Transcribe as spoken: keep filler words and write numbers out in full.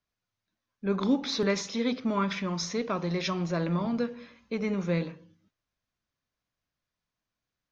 Le groupe se laisse lyriquement influencer par des légendes allemandes et des nouvelles.